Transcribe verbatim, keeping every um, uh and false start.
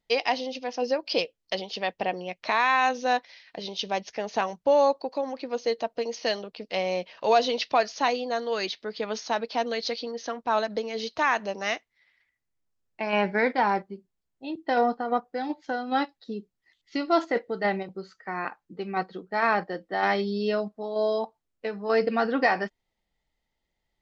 E a gente vai fazer o quê? A gente vai para minha casa, a gente vai descansar um pouco, como que você está pensando que é... ou a gente pode sair na noite, porque você sabe que a noite aqui em São Paulo é bem agitada, né? É verdade. Então, eu estava pensando aqui, se você puder me buscar de madrugada, daí eu vou, eu vou ir de madrugada.